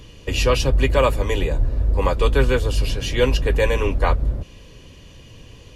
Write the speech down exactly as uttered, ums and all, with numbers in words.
Això s'aplica a la família, com a totes les associacions que tenen un cap.